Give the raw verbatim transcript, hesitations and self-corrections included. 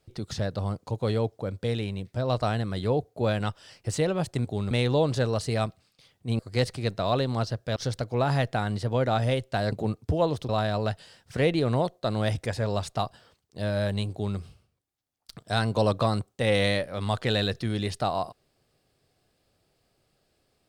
tuohon koko joukkueen peliin, niin pelataan enemmän joukkueena, ja selvästi kun meillä on sellaisia niin keskikentän alimmaisepelauksesta kun lähdetään, niin se voidaan heittää jonkun puolustuspelaajalle. Fredi on ottanut ehkä sellaista öö, niin kuin N'Golo Kanté, Makelele tyylistä